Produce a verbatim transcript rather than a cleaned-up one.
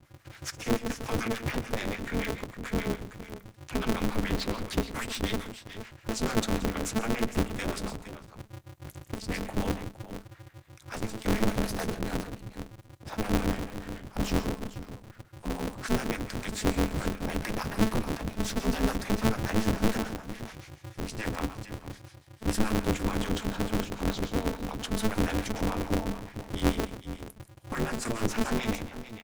혼란스러운 상황에